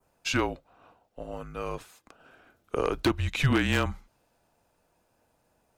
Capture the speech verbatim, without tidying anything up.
show on uh, uh, W Q A M